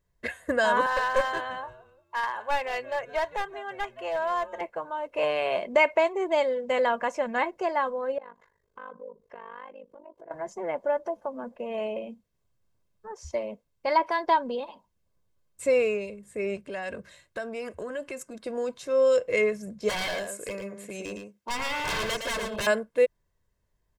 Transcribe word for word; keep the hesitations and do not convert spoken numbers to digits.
Nada más. Ah, ah, bueno, no, yo también unas que otras, como que depende del, de la ocasión. No es que la voy a, a buscar y poner, pero no sé, de pronto es como que, no sé, que la cantan bien. Sí, sí, claro. También uno que escucho mucho es jazz en sí. Hay Ah, una sí. cantante